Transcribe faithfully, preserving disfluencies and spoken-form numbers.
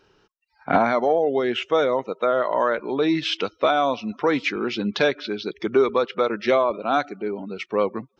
I have always felt that there are at least a thousand preachers in Texas that could do a much better job than I could do on this program.